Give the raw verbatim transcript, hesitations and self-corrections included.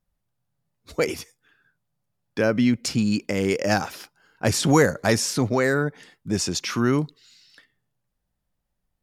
Wait, W T A F. I swear, I swear this is true.